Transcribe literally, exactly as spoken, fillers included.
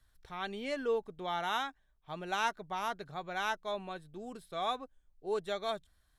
स्थानीय लोक द्वारा हमलाक बाद घबरा कऽ मजदूरसभ ओ जगह।